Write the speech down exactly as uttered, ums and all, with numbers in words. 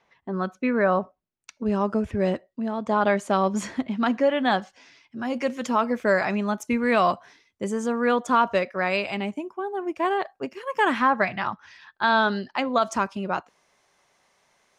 And let's be real, we all go through it. We all doubt ourselves. Am I good enough? Am I a good photographer? I mean, let's be real. This is a real topic, right? And I think one that we gotta, we kind of gotta have right now. Um, I love talking about